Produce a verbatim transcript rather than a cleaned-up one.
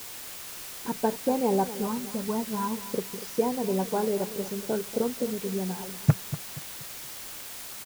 Appartiene alla più ampia guerra austro-prussiana della quale rappresentò il fronte meridionale.